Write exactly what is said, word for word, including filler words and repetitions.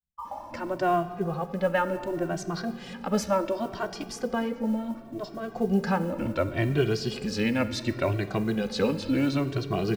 kann man da überhaupt mit der Wärmepumpe was machen. Aber es waren doch ein paar Tipps dabei, wo man nochmal gucken kann. Und am Ende, dass ich gesehen habe, es gibt auch eine Kombinationslösung, dass man also